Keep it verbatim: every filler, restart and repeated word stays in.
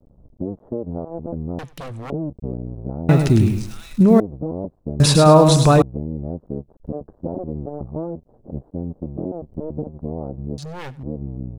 nor themselves by